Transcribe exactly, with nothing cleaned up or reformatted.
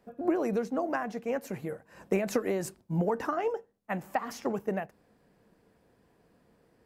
Really, there's no magic answer here. The answer is more time and faster within that.